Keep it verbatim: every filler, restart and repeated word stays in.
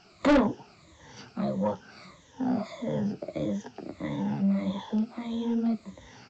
Boom! I will, uh, is, is, and I hope I am at